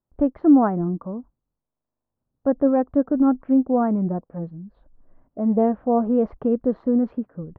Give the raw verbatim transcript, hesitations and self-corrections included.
Take some wine, uncle." But the rector could not drink wine in that presence, and therefore he escaped as soon as he could.